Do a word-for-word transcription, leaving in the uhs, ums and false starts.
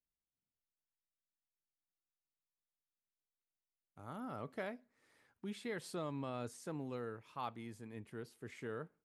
Ah, okay. We share some uh, similar hobbies and interests for sure.